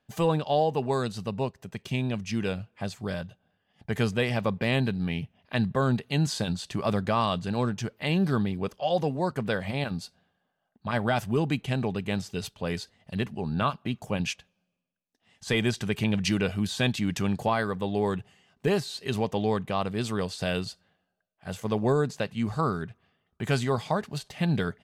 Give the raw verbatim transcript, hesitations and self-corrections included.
fulfilling all the words of the book that the king of Judah has read, because they have abandoned me and burned incense to other gods in order to anger me with all the work of their hands. My wrath will be kindled against this place, and it will not be quenched. Say this to the king of Judah, who sent you to inquire of the Lord. This is what the Lord God of Israel says. As for the words that you heard, because your heart was tender